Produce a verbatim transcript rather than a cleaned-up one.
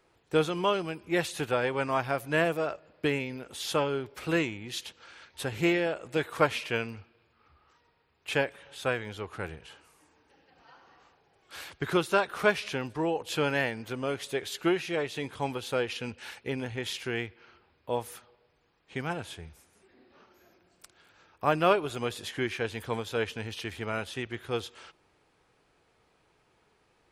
There was a moment yesterday when I have never been so pleased to hear the question, cheque, savings or credit? Because that question brought to an end the most excruciating conversation in the history of humanity. I know it was the most excruciating conversation in the history of humanity because